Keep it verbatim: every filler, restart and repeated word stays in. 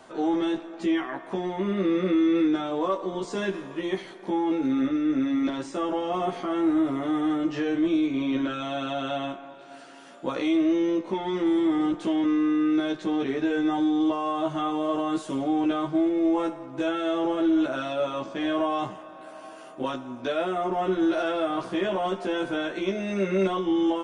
أمتعكن وأسرحكن سراحا جميلا وإن كنتن تردن الله ورسوله والدار الآخرة والدار الآخرة فإن الله